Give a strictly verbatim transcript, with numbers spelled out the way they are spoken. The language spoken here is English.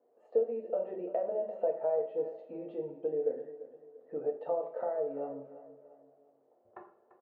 studied under the eminent psychiatrist Eugen Bleuler, who had taught Carl Jung.